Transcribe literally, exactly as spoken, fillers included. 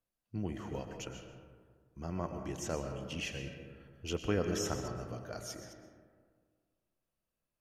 Mój chłopcze, mama obiecała mi dzisiaj, że pojadę sama na wakacje.